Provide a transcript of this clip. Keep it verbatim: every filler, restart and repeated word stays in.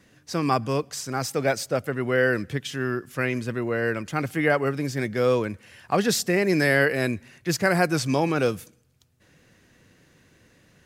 some of my books, and I still got stuff everywhere and picture frames everywhere, and I'm trying to figure out where everything's going to go. And I was just standing there and just kind of had this moment of,